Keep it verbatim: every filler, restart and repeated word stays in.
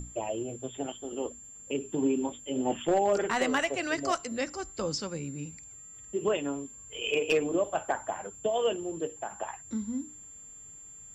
Y ahí entonces nosotros estuvimos en Oporto. Además de que no es, co- no es costoso, baby. Bueno, eh, Europa está caro, todo el mundo está caro. Uh-huh.